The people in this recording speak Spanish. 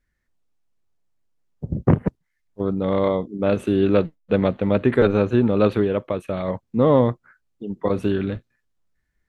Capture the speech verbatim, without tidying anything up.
O no, así, las de matemáticas así no las hubiera pasado. No, imposible.